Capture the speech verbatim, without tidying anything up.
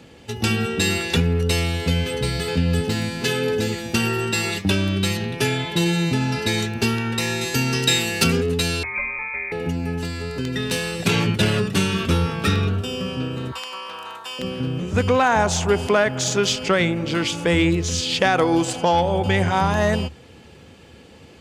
The glass reflects a stranger's face, shadows fall behind.